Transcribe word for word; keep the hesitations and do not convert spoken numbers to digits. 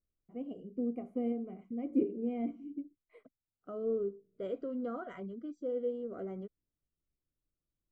Phải hẹn tôi cà phê mà nói chuyện nha. Ừ, để tôi nhớ lại những cái series gọi là những